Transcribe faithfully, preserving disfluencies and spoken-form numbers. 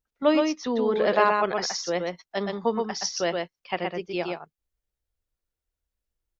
Fflwyd dŵr yr Afon Ystwyth yng Nghwm Ystwyth, Ceredigion.